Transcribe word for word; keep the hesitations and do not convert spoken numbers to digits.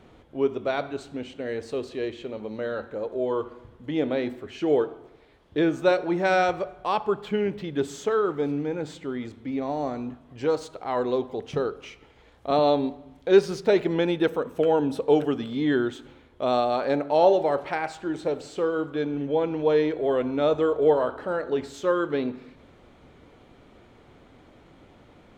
with the Baptist Missionary Association of America, or B M A for short, is that we have opportunity to serve in ministries beyond just our local church. Um, this has taken many different forms over the years, uh, and all of our pastors have served in one way or another, or are currently serving